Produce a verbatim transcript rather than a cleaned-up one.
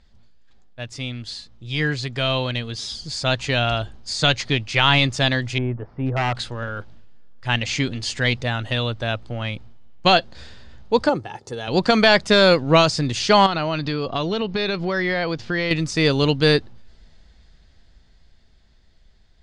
That seems years ago, and it was such a such good Giants energy. The Seahawks were kind of shooting straight downhill at that point. But we'll come back to that. We'll come back to Russ and Deshaun. I want to do a little bit of where you're at with free agency, a little bit